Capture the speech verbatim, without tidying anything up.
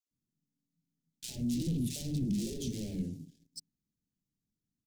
I need to find your blow dryer.